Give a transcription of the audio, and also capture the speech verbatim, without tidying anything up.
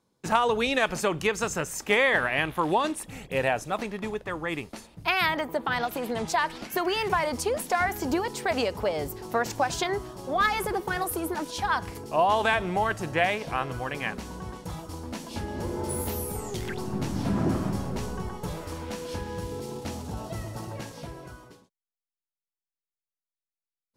This Halloween episode gives us a scare, and for once, it has nothing to do with their ratings. And it's the final season of Chuck, so we invited two stars to do a trivia quiz. First question, why is it the final season of Chuck? All that and more today on The Morning Animal.